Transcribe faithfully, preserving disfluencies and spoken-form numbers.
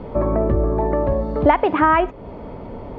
และปิดท้าย